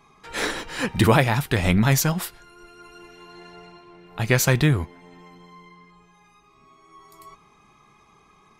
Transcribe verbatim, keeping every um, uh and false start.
Do I have to hang myself? I guess I do.